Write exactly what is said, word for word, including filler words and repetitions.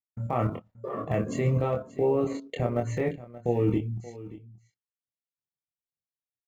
Fund at Singapore's Temasek Holdings.